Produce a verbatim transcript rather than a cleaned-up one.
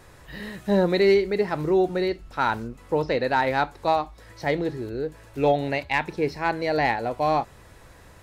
ไม่ได้ไม่ได้ทำรูปไม่ได้ผ่านโปรเซสใดๆครับก็ใช้มือถือลงในแอปพลิเคชันเนี่ยแหละแล้วก็